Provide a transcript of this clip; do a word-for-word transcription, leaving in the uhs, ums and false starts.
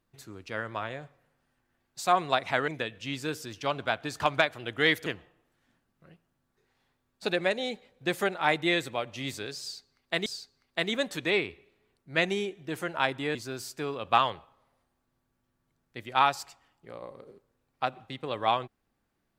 to Jeremiah. Some like hearing that Jesus is John the Baptist, come back from the grave to him. Right? So there are many different ideas about Jesus, and, and even today, many different ideas of Jesus still abound. If you ask your other people around,